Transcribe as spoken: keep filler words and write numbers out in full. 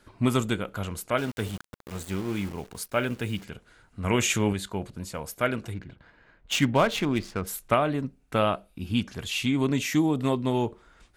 Ми завжди кажемо, Сталін та Гітлер розділили Європу. Сталін та Гітлер нарощував військовий потенціал. Сталін та Гітлер. Чи бачилися Сталін та Гітлер? Чи вони чули один одного